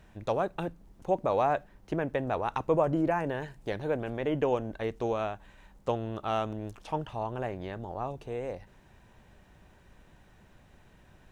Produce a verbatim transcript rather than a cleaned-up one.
แต่ว่าพวกแบบว่าที่มันเป็นแบบว่า upper body ได้นะอย่างถ้าเกิดมันไม่ได้โดนไอตัวตรงช่องท้องอะไรอย่างเงี้ยหมอว่าโอเค